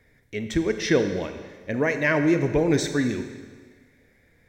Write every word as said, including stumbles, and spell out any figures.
into a chill one. And right now we have a bonus for you.